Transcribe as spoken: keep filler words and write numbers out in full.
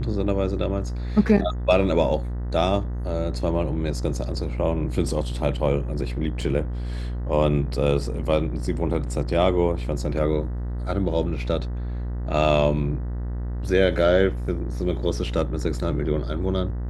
interessanterweise damals. Okay. Äh, war dann aber auch da, äh, zweimal, um mir das Ganze anzuschauen. Und finde es auch total toll. Also ich liebe Chile. Und äh, es war, sie wohnt halt in Santiago. Ich fand Santiago atemberaubende Stadt. Ähm, sehr geil für so eine große Stadt mit sechs Komma fünf Millionen Einwohnern.